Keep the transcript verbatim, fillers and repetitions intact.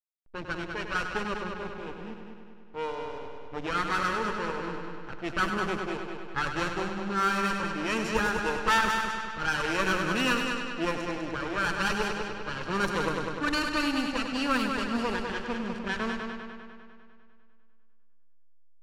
pensamiento de cada quien, o lleva mal a uno, pero aquí estamos haciendo una era de convivencia, de paz, para vivir en armonía, y el que salió a la calle, personas que son. Con esta iniciativa, en términos de la cárcel, mostraron